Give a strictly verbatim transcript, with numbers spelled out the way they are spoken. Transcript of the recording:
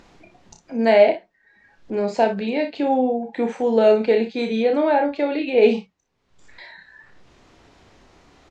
Né? Não sabia que o, que o fulano que ele queria não era o que eu liguei.